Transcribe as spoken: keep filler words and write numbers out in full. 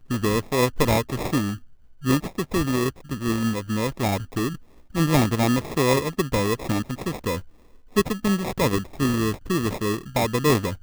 He therefore put out to sea, reached the thirty-eighth degree of north latitude, and landed on the shore of the Bay of San Francisco, which had been discovered three years previously by Badoza.